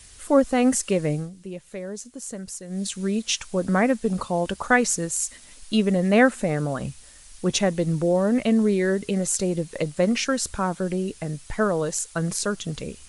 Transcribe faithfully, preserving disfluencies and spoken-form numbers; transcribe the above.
For Thanksgiving, the affairs of the Simpsons reached what might have been called a crisis, even in their family, which had been born and reared in a state of adventurous poverty and perilous uncertainty.